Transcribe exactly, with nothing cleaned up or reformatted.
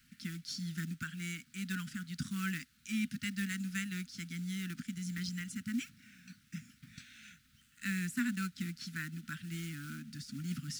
qui va nous parler et de l'enfer du troll et peut-être de la nouvelle qui a gagné le prix des Imaginales cette année. Euh, Sarah Doc qui va nous parler euh, de son livre